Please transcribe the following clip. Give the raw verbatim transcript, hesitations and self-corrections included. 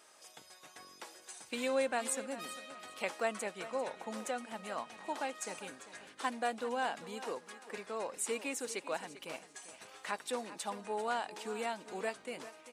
브이오에이 방송은 객관적이고 공정하며 포괄적인 한반도와 미국 그리고 세계 소식과 함께 각종 정보와 교양, 오락 등